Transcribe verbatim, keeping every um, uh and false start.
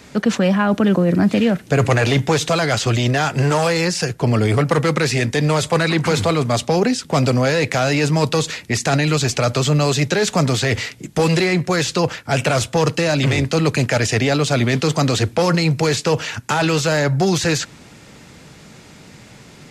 lo que fue dejado por el gobierno anterior. Pero ponerle impuesto a la gasolina no es, como lo dijo el propio presidente, no es ponerle impuesto a los más pobres, cuando nueve de cada diez motos están en los estratos uno, dos y tres, cuando se pondría impuesto al transporte de alimentos, lo que encarecería los alimentos, cuando se pone impuesto a los eh, buses.